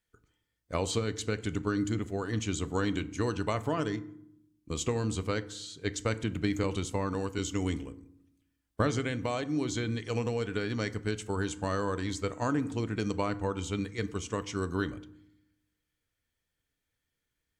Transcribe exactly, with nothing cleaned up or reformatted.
Elsa expected to bring two to four inches of rain to Georgia by Friday. The storm's effects expected to be felt as far north as New England. President Biden was in Illinois today to make a pitch for his priorities that aren't included in the bipartisan infrastructure agreement.